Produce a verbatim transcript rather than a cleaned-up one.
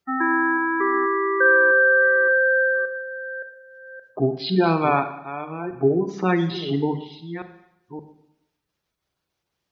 こちらは防災しもしやと